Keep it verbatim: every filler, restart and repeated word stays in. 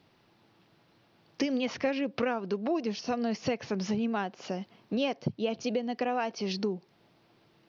Ты мне скажи правду, будешь со мной сексом заниматься? Нет, я тебя на кровати жду.